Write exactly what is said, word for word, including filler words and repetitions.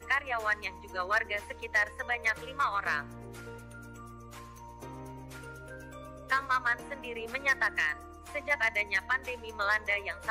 karyawan yang juga warga sekitar sebanyak lima orang. Kang Maman sendiri menyatakan, sejak adanya pandemi melanda yang